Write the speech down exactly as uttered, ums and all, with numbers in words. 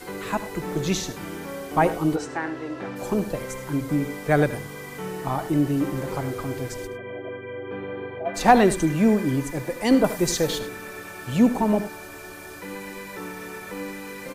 have to position by understanding the context and be relevant uh, in, the, in the current context. Challenge to you is, at the end of this session, you come up